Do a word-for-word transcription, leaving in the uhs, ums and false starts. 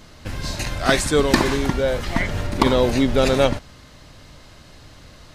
I still don't believe that, you know, we've done enough.